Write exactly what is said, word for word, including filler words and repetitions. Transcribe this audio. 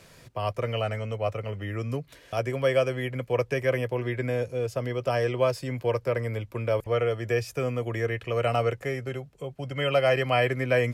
പാത്രങ്ങൾ അനങ്ങുന്നു, പാത്രങ്ങൾ വീഴുന്നു. അധികം വൈകാതെ വീടിന് പുറത്തേക്ക് ഇറങ്ങിയപ്പോൾ വീടിന് സമീപത്ത് അയൽവാസിയും പുറത്തിറങ്ങി നിൽപ്പുണ്ട്. അവർ വിദേശത്ത് നിന്ന് കുടിയേറിയിട്ടുള്ളവരാണ്. അവർക്ക് ഇതൊരു പുതുമയുള്ള കാര്യമായിരുന്നില്ല.